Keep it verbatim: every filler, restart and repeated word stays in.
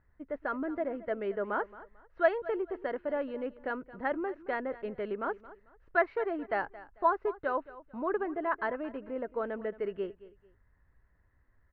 సంబంధరహిత మేధోమాస్, స్వయంచలిత సరఫరా unit come thermal scanner ఇంటెలిమాస్ట్, స్పర్శరహిత faucet of మూడు వందల అరవై డిగ్రీల కోణంలో తిరిగే